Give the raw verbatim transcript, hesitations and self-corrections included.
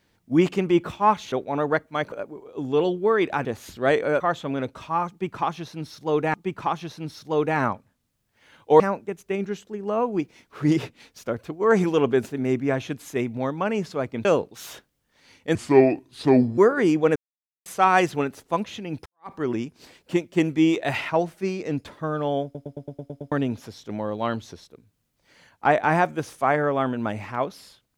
We can be cautious. I don't want to wreck my car. A little worried. I just, right? Uh, so I'm going to ca- be cautious and slow down. Be cautious and slow down. Or account gets dangerously low. We we start to worry a little bit. Say maybe I should save more money so I can bills. And so so worry when it's size, when it's functioning properly, can can be a healthy internal warning system or alarm system. I, I have this fire alarm in my house.